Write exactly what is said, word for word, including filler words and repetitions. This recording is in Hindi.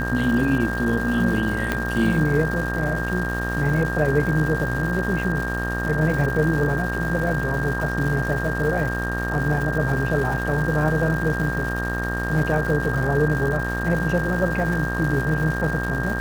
नहीं लगी तो अपना वही है कि मेरे को क्या है कि मैंने प्राइवेट ही मुझे करनी है, मुझे कोई इशू नहीं। बट मैंने घर पे भी बोला ना कि मतलब यार जॉब का सीन ऐसा ऐसा चल रहा है, अब मैं मतलब हमेशा लास्ट टाउन से बाहर हो जा रहा हूँ प्लेसमेंट से, तो मैं क्या करूँ। तो घर वालों ने बोला, मैंने पूछा कि मतलब क्या मैं कोई बिजनेस कर सकता हूँ क्या,